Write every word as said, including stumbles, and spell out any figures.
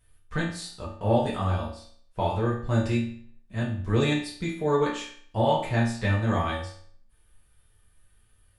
Prince of all the isles, father of plenty, and brilliance before which all cast down their eyes.